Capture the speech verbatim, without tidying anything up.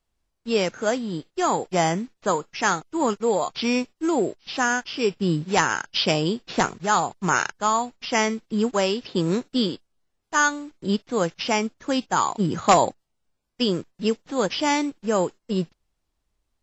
也可以诱人走上堕落之路。莎士比亚谁想要马高山夷为平地？当一座山推倒以后，另一座山又一